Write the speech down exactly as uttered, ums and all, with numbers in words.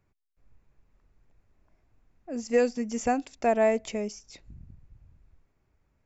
звездный десант вторая часть